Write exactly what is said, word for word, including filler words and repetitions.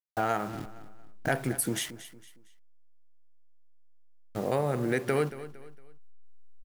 اكلة سوشي. اه اللي انت قلت.